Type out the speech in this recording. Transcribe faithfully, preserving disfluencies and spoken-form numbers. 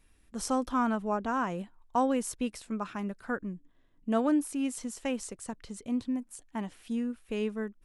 The Sultan of Wadai always speaks from behind a curtain. No one sees his face except his intimates and a few favored